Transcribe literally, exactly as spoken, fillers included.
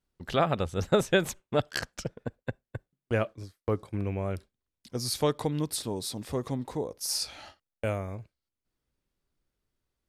Klar, dass er das jetzt macht. Ja, das ist vollkommen normal. Es ist vollkommen nutzlos und vollkommen kurz. Ja.